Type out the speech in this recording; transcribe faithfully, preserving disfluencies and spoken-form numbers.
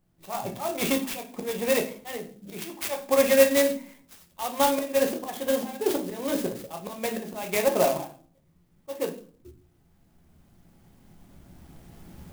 Tam yeşil kuşak projeleri, yani yeşil kuşak projelerinin Adnan Menderes'in başladığını zannediyorsunuz, yanılırsınız. Adnan Menderes daha geride ama. Bakın,